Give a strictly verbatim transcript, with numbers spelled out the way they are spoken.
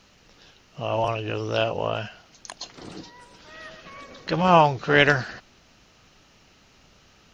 Oh, I want to go that way. Come on, critter.